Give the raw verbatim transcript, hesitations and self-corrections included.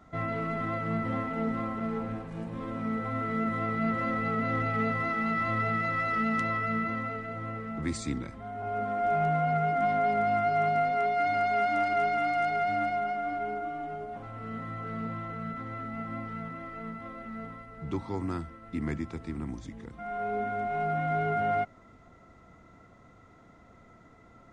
Visíme. Duhovna i meditativna muzika.